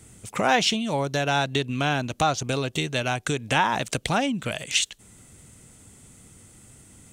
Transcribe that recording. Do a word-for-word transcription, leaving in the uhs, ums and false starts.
of crashing, or that I didn't mind the possibility that I could die if the plane crashed.